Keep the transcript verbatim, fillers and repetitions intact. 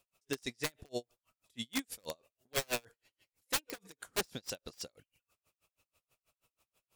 this example to you, Philip, where think of the Christmas episode.